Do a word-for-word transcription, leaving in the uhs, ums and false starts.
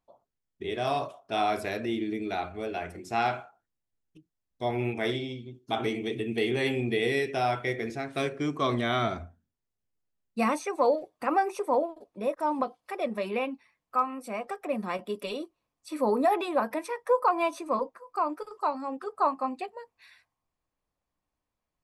Để đó ta sẽ đi liên lạc với lại cảnh sát. Con phải bật điện vị định vị lên để ta kêu cảnh sát tới cứu con nha. Dạ sư phụ, cảm ơn sư phụ. Để con bật cái định vị lên. Con sẽ cất cái điện thoại kỹ kỹ. Sư phụ nhớ đi gọi cảnh sát cứu con nghe sư phụ. Cứu con, cứu con không cứu con, con chết mất.